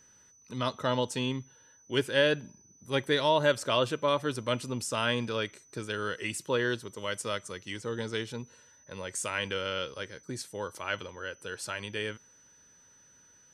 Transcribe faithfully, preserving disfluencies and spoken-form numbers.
Mount Carmel team with Ed, like they all have scholarship offers. A bunch of them signed like because they were ace players with the White Sox like youth organization, and like signed a like at least four or five of them were at their signing day.